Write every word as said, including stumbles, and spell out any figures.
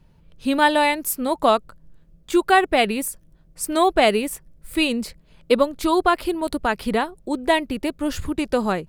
Himalayan snowcock, chukar প্যারিজ, snow প্যারিজ, Finch এবং চৌ পাখির মতো পাখিরা উদ্যানটিতে প্রস্ফুটিত হয়।